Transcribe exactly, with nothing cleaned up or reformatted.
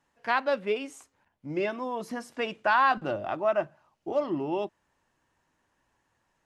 cada vez menos respeitada. Agora, ô louco.